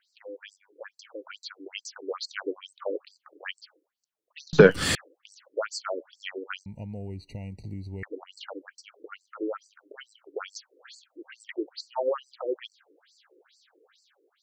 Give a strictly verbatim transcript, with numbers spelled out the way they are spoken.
Sir. I'm always trying to lose weight.